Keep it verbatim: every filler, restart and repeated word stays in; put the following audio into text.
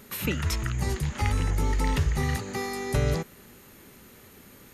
feet.